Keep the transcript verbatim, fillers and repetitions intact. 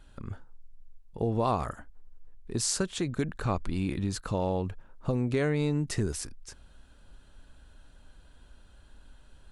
Ovar is such a good copy it is called Hungarian Tilsit.